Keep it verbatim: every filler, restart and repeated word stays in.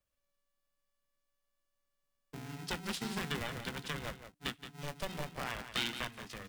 จะไม่ใช่เดือดจะไปเจอกับเด็กมต้นมปลายตีกันเฉย